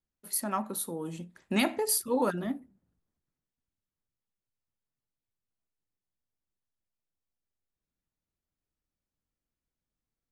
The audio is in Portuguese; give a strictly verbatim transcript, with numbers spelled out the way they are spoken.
profissional que eu sou hoje. Nem a pessoa, né?